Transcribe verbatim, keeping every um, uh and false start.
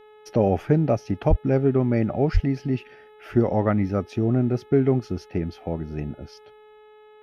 weist darauf hin, dass die Top-Level-Domain ausschließlich für Organisationen des Bildungssystems vorgesehen ist.